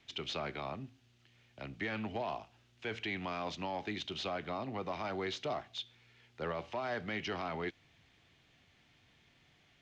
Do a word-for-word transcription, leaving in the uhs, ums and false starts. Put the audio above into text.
of Saigon, and Bien Hoa, fifteen miles northeast of Saigon, where the highway starts. There are five major highways